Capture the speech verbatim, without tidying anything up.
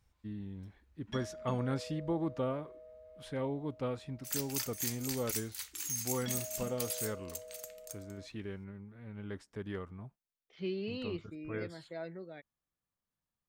Y, y pues aún así Bogotá, o sea, Bogotá, siento que Bogotá tiene lugares buenos para hacerlo, es decir, en, en el exterior, ¿no? Sí, Entonces, sí, pues, demasiados lugares.